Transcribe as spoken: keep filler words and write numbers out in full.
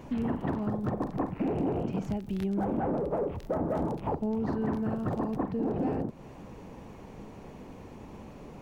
Tire-toi, déshabillons, rose ma robe de vacances.